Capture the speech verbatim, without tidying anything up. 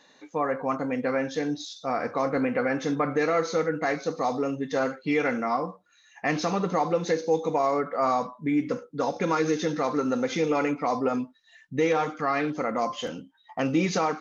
for a quantum interventions, uh, a quantum intervention, but there are certain types of problems which are here and now. And some of the problems I spoke about, uh, be the, the optimization problem, the machine learning problem, they are prime for adoption. And these are